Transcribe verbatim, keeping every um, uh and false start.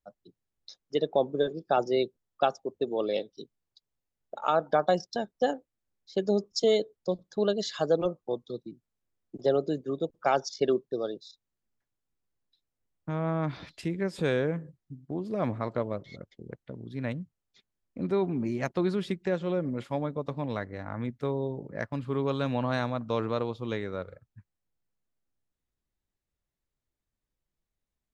আর কি, যেটা কম্পিউটারকে কাজে কাজ করতে বলে আর কি। আর ডাটা স্ট্রাকচার সেটা হচ্ছে তথ্যগুলোকে সাজানোর পদ্ধতি, যেন তুই দ্রুত কাজ সেরে উঠতে পারিস। আহ ঠিক আছে, বুঝলাম হালকা পাতলা, খুব একটা বুঝি নাই। কিন্তু এত কিছু শিখতে আসলে সময় কতক্ষণ লাগে? আমি তো এখন শুরু করলে মনে হয় আমার দশ বারো বছর লেগে যাবে।